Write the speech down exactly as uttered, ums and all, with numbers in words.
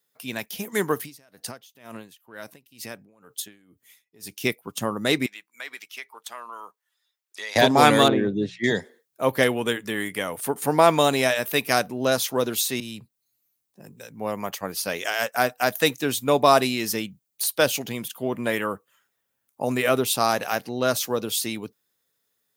and I can't remember if he's had a touchdown in his career. I think he's had one or two as a kick returner. Maybe the, maybe the kick returner. Yeah, he had my one money earlier this year. Okay, well there there you go. For for my money, I, I think I'd less rather see. What am I trying to say? I, I I think there's nobody as a special teams coordinator on the other side I'd less rather see with